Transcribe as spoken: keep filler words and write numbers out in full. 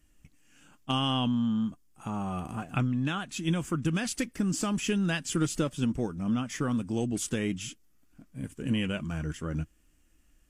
Um, uh, I, I'm not, you know, for domestic consumption, that sort of stuff is important. I'm not sure on the global stage if any of that matters right now.